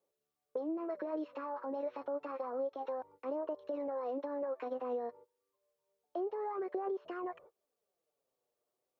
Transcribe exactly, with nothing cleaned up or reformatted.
みんなマクアリスターを褒めるサポーターが多いけど、あれをできてるのは遠藤のおかげだよ。遠藤はマクアリスターの